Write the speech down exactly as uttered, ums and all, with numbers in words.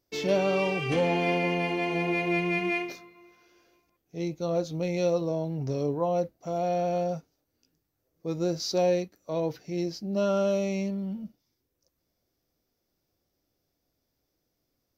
shall want. He guides me along the right path for the sake of his name.